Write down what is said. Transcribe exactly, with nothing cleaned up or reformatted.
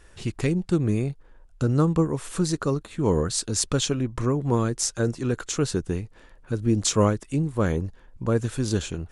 He came to me a number of physical cures, especially bromides and electricity, had been tried in vain by the physician.